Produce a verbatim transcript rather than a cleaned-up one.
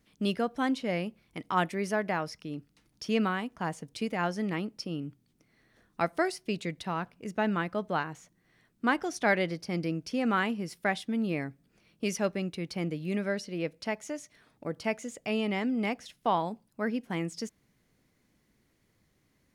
Nico Planche, and Audrey Zardowski, T M I Class of two thousand nineteen. Our first featured talk is by Michael Blass. Michael started attending T M I his freshman year. He's hoping to attend the University of Texas or Texas A and M next fall, where he plans to